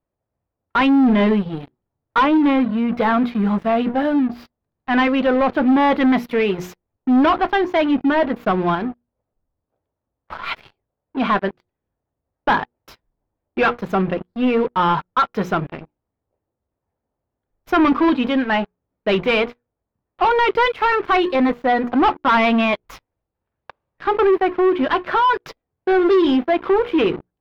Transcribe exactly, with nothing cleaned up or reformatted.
I know you. I know you down to your very bones. And I read a lot of murder mysteries. Not that I'm saying you've murdered someone. Well, have you? You haven't. But you're up to something. You are up to something. Someone called you, didn't they? They did. Oh no, don't try and play innocent. I'm not buying it. Can't believe they called you. I can't believe they called you.